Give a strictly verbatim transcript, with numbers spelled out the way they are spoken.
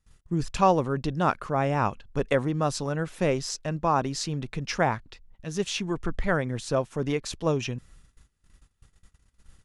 Ruth Tolliver did not cry out, but every muscle in her face and body seemed to contract, as if she were preparing herself for the explosion.